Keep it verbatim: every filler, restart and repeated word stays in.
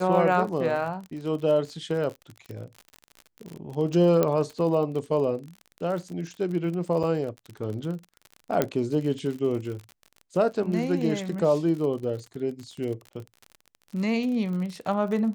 vardı ama Coğrafya. biz o dersi şey yaptık ya. Hoca hastalandı falan. Dersin üçte birini falan yaptık anca. Herkes de geçirdi hoca. Zaten Ne bizde geçti iyiymiş. kaldıydı o ders. Kredisi yoktu. Ne iyiymiş. Ama benim